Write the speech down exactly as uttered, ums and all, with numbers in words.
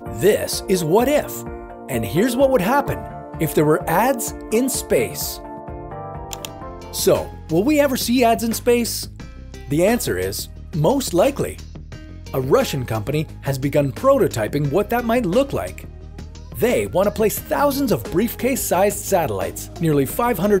This is What If, and here's what would happen if there were ads in space. So, will we ever see ads in space? The answer is most likely. A Russian company has begun prototyping what that might look like. They want to place thousands of briefcase-sized satellites, nearly five hundred